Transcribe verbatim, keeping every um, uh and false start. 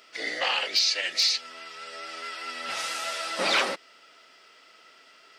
Nonsense.